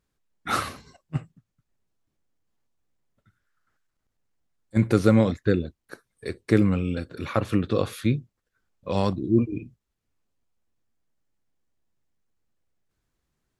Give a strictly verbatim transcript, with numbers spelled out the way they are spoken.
انت زي ما قلت لك، الكلمة اللي الحرف اللي تقف فيه، اقعد قول.